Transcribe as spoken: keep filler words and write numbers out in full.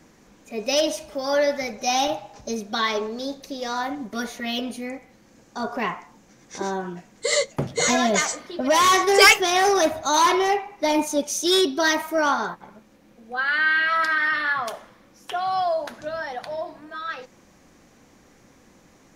Today's quote of the day is by Mikion, Bushranger. Oh crap. Um, anyways, rather Check. fail with honor than succeed by fraud. Wow. So good. Oh my.